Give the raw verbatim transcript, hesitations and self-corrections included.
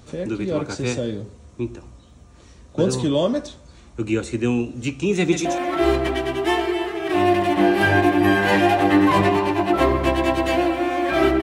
Foi aqui a hora que você saiu. Então. Quantos eu, quilômetros? Eu guio, acho que deu de quinze a vinte.